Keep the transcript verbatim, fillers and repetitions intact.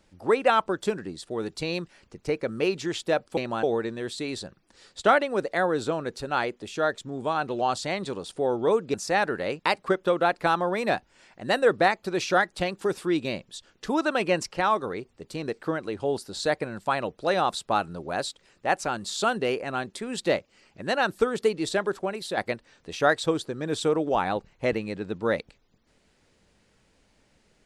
Great opportunities for the team to take a major step forward in their season. Starting with Arizona tonight, the Sharks move on to Los Angeles for a road game Saturday at Crypto dot com Arena. And then they're back to the Shark Tank for three games. Two of them against Calgary, the team that currently holds the second and final playoff spot in the West. That's on Sunday and on Tuesday. And then on Thursday, December twenty-second, the Sharks host the Minnesota Wild heading into the break.